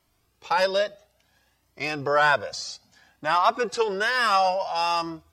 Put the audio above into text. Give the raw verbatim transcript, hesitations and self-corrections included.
Pilate and Barabbas. Now, up until now, um,